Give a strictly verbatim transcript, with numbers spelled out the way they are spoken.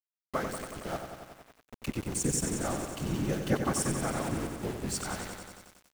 que você sairá o que ia que apacentará o meu povo Israel.